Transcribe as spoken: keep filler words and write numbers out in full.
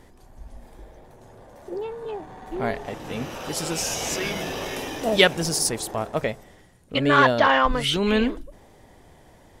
Alright, I think this is a safe... Yep, this is a safe spot. Okay. Let me uh, zoom in.